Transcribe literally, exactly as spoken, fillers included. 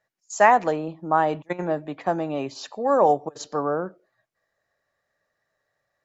Sadly, my dream of becoming a squirrel whisperer